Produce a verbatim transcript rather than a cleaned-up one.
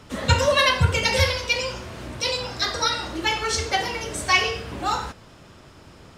Pagkahuman na po, kaya daghan kaning kaning atuang divine worship, daghan kaning style, no?